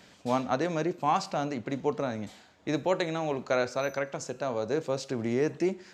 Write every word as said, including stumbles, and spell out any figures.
One. அதே மாதிரி ஃபாஸ்ட்டாக வந்து இப்படி போட்டுறாதீங்க. இது போட்டிங்கன்னா உங்களுக்கு கரெக்டாக செட் ஆகாது. ஃபர்ஸ்ட் இப்படி ஏற்றி